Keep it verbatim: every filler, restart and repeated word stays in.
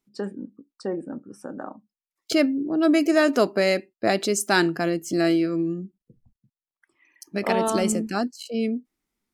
Ce, ce exemplu să dau? Ce un obiectiv al tău pe, pe acest an care ți l-ai, pe care um, ți l-ai setat și...